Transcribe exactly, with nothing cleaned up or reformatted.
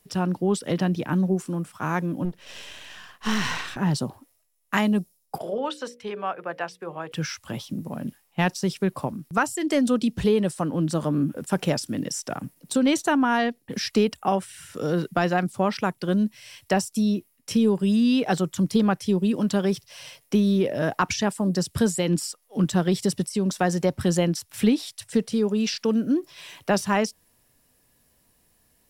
Eltern, Großeltern, die anrufen und fragen. Und also ein großes Thema, über das wir heute sprechen wollen. Herzlich willkommen. Was sind denn so die Pläne von unserem Verkehrsminister? Zunächst einmal steht auf, äh, bei seinem Vorschlag drin, dass die Theorie, also zum Thema Theorieunterricht, die äh, Abschaffung des Präsenzunterrichtes bzw. der Präsenzpflicht für Theoriestunden. Das heißt,